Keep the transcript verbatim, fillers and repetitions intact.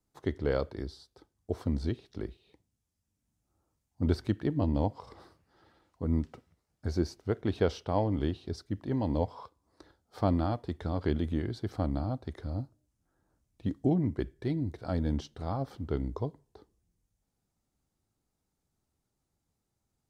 aufgeklärt ist, offensichtlich. Und es gibt immer noch, und es ist wirklich erstaunlich, es gibt immer noch Fanatiker, religiöse Fanatiker, die unbedingt einen strafenden Gott